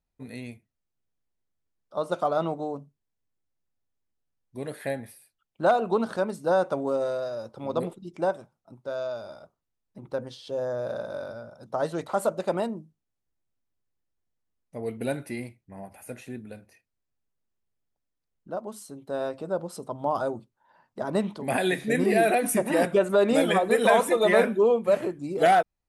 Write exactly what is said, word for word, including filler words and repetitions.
ايه؟ قصدك على انه جون؟ جون الخامس. لا، الجون الخامس ده طب و- طب ما هو ده جو- المفروض يتلغى. انت انت مش آه، انت عايزه يتحسب ده كمان؟ طب والبلانتي ايه؟ ما هو ما اتحسبش ليه البلانتي؟ لا بص انت كده، بص طماع قوي. يعني انتوا ما الاتنين ليها كسبانين لمسة يد. ما كسبانين، وبعدين الاتنين لمسة تقعدوا كمان يد. جون في اخر دقيقة. لا